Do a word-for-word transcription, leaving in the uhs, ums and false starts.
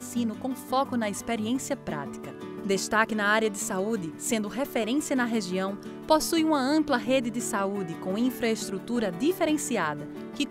ensino com foco na experiência prática. Destaque na área de saúde, sendo referência na região, possui uma ampla rede de saúde com infraestrutura diferenciada, que